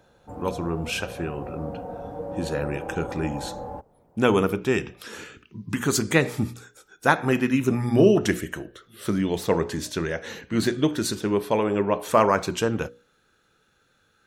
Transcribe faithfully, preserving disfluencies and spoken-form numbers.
Rotherham, Sheffield and his area, Kirklees. No one ever did. Because again, that made it even more difficult for the authorities to react, because it looked as if they were following a far-right agenda.